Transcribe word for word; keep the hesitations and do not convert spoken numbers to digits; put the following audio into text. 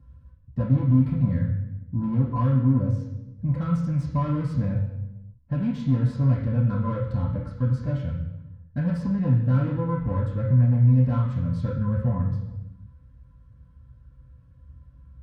W B Kinnear, Leo R. Lewis, and Constance Barlow Smith have each year selected a number of topics for discussion and have submitted valuable reports recommending the adoption of certain reforms.